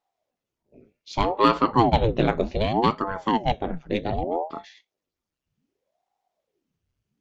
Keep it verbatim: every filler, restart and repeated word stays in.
Se emplaza cuando evite la cocina inmediatamente para freír alimentos.